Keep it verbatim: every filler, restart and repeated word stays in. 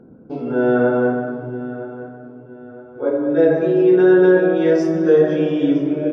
والذين لم يستجيبوا